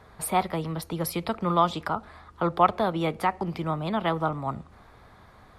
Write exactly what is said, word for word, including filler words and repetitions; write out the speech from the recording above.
La cerca i investigació tecnològica el porta a viatjar contínuament arreu del món.